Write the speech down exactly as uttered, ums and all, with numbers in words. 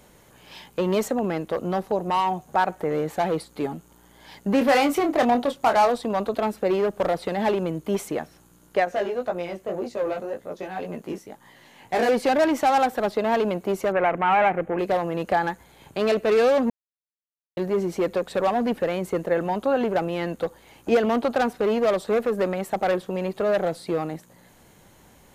En ese momento no formábamos parte de esa gestión. Diferencia entre montos pagados y montos transferidos por raciones alimenticias, que ha salido también en este juicio hablar de raciones alimenticias. En revisión realizada a las raciones alimenticias de la Armada de la República Dominicana, en el periodo dos mil diecisiete observamos diferencia entre el monto del libramiento y el monto transferido a los jefes de mesa para el suministro de raciones.